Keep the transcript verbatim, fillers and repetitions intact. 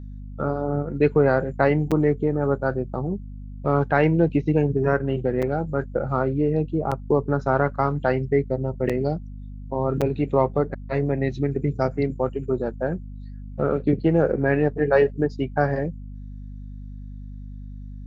अ, देखो यार, टाइम को लेके मैं बता देता हूँ। टाइम ना किसी का इंतजार नहीं करेगा, बट हाँ ये है कि आपको अपना सारा काम टाइम पे ही करना पड़ेगा। और बल्कि प्रॉपर टाइम मैनेजमेंट भी काफी इम्पोर्टेंट हो जाता है। अ, क्योंकि ना मैंने अपनी लाइफ में सीखा है।